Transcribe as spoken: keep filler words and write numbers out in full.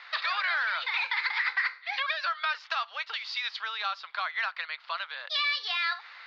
Scooter! You guys are messed up. Wait till you see this really awesome car. You're not gonna make fun of it. Yeah, yeah.